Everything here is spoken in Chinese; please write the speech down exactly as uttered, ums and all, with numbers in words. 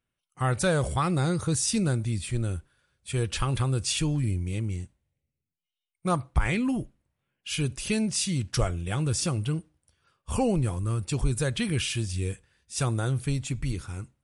而在华南和西南地区呢，却常常的秋雨绵绵。那白露是天气转凉的象征，候鸟呢就会在这个时节向南飞去避寒，